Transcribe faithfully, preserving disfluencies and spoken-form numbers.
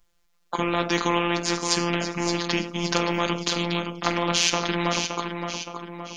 Con la decolonizzazione molti italo-marocchini hanno lasciato il Marocco.